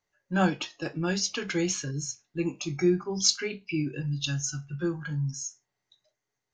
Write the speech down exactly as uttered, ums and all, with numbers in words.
Note that most addresses link to Google Street View images of the buildings.